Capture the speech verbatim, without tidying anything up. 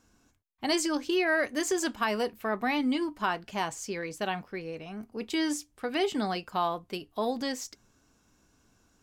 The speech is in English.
And as you'll hear, this is a pilot for a brand new podcast series that I'm creating, which is provisionally called The Oldest